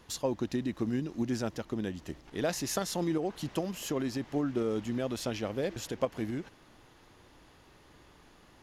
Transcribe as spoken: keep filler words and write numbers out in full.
sera aux côtés des communes ou des intercommunalités. Et là, c'est cinq cent mille euros qui tombent sur les épaules de, du maire de Saint-Gervais. Ce n'était pas prévu.